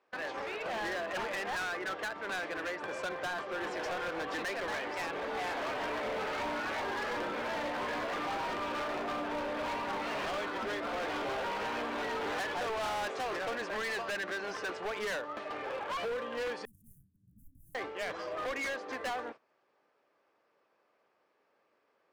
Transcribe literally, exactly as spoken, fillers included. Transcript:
Yeah, and, and uh, you know, Catherine and I are going to race the Sunfast thirty-six hundred in the Jamaica race. Yeah. That was a great party. And so, uh, tell us, Tony's Marine has been in business since what year? forty years. Yes. forty years, two thousand.